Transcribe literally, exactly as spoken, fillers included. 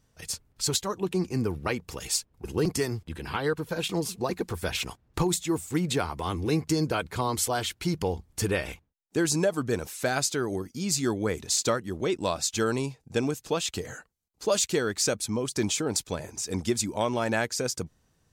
So start looking in the right place. With LinkedIn, you can hire professionals like a professional. Post your free job on linkedin dot com slash people today. There's never been a faster or easier way to start your weight loss journey than with PlushCare. PlushCare accepts most insurance plans and gives you online access to